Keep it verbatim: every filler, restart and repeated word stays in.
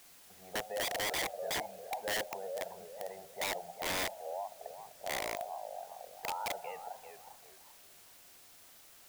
quindi vabbè, allora poi per differenziare un po' target,